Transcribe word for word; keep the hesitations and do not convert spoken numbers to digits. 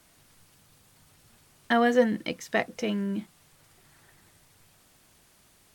I wasn't expecting